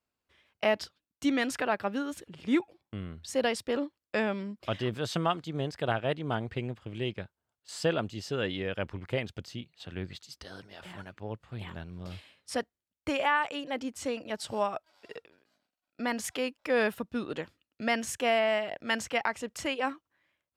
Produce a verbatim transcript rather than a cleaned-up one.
at de mennesker, der er gravides liv, mm. sætter i spil. Øhm, og det er som om de mennesker, der har rigtig mange penge og privilegier, selvom de sidder i uh, Republikansk Parti, så lykkes de stadig med at ja. få en abort på en ja. eller anden måde. Så det er en af de ting, jeg tror, øh, man skal ikke øh, forbyde det. Man skal, man skal acceptere